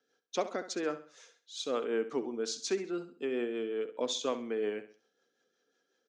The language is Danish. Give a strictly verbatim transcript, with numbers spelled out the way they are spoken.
topkarakterer så, øh, på universitetet, øh, og som, øh,